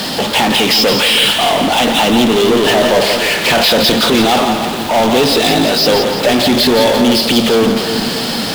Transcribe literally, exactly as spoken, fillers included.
of pancakes. So um, I, I needed a little help of Katja to clean up all this, and uh, so thank you to all these people